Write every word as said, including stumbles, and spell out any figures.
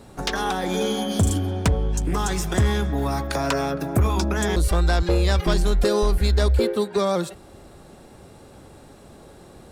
Nós mesmo a cara do problema. O som da minha voz no teu ouvido é o que tu gosta.